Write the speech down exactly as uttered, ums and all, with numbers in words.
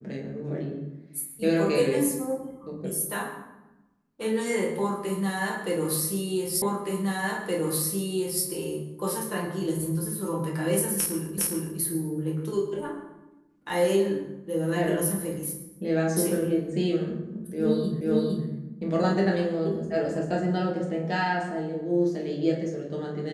igual. Yo ¿Y creo por qué que no es es súper. deportista? Él no es de deportes, nada, pero sí es deportes, nada, pero sí este, cosas tranquilas. Entonces su rompecabezas y su, y su, y su lectura, a él de verdad que lo Claro, hacen feliz. le va súper Sí. bien. Sí, mm, digo, digo, importante también, o sea, o sea, está haciendo algo que está en casa, le gusta, le divierte, sobre todo mantiene